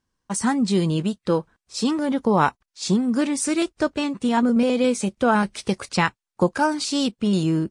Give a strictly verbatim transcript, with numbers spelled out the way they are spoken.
さんじゅうにビット、シングルコア、シングルスレッドペンティアム命令セットアーキテクチャ、互換 シーピーユー。